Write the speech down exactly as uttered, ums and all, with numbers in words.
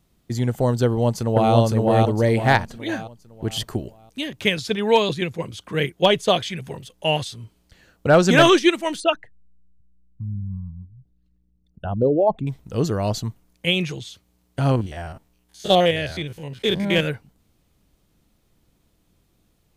these uniforms every once in a while, and they wear the Ray hat, yeah. which is cool. Yeah, Kansas City Royals uniforms, great. White Sox uniforms, awesome. When I was in you know whose uniforms suck? Not Milwaukee. Those are awesome. Angels. Oh, yeah. Sorry, yeah. ass uniforms. Get it together.